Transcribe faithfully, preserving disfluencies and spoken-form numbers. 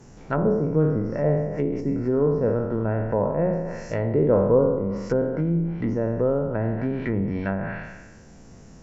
Number sequence is S eight six zero seven two nine four S and date of birth is thirty December nineteen twenty-nine.